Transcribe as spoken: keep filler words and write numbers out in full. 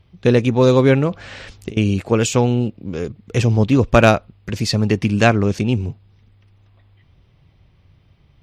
del equipo de gobierno y cuáles son eh, esos motivos para precisamente tildarlo de cinismo.